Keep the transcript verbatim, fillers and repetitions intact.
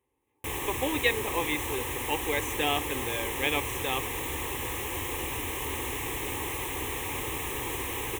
Before we get into obviously the Folkware stuff and the Redox stuff,